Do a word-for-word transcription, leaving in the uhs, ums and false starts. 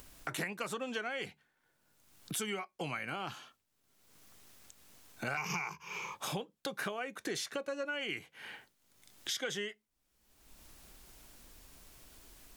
喧嘩するんじゃない。次はお前な。ああ、ほんと可愛くて仕方がない。しかし